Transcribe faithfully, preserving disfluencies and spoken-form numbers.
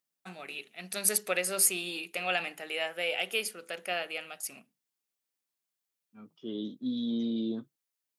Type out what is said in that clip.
a morir. Entonces, por eso sí tengo la mentalidad de hay que disfrutar cada día al máximo. Ok, y